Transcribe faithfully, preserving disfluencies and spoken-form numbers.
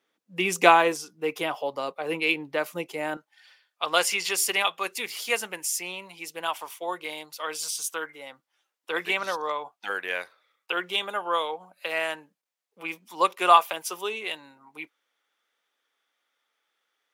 these guys, they can't hold up. I think Ayton definitely can, unless he's just sitting out. But, dude, he hasn't been seen. He's been out for four games, or is this his third game? Third game in a row. Third, yeah. Third game in a row, and we've looked good offensively, and we